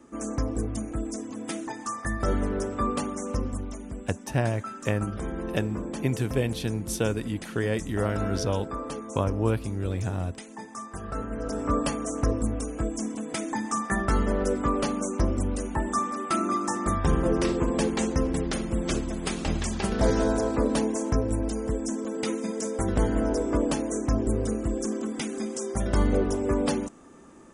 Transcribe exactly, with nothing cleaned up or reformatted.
attack and and intervention so that you create your own result by working really hard.